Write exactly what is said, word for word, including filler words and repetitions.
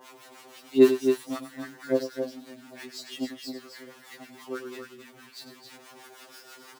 It is one hundred president and vice chancellor of Concordia University.